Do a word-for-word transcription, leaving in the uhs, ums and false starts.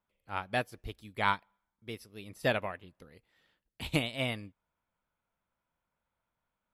Uh, that's the pick you got, basically, instead of R G three. And